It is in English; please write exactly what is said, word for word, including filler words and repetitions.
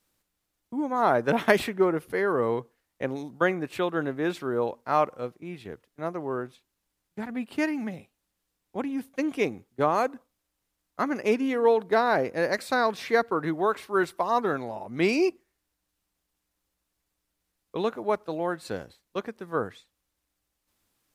Who am I that I should go to Pharaoh and bring the children of Israel out of Egypt? In other words, you got to be kidding me. What are you thinking, God? I'm an eighty-year-old guy, an exiled shepherd who works for his father-in-law. Me? But look at what the Lord says. Look at the verse.